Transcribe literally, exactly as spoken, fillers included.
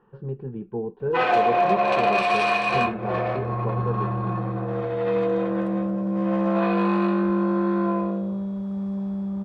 Mittel wie Boote oder Fluggeräte können die Leiche etwa überwinden.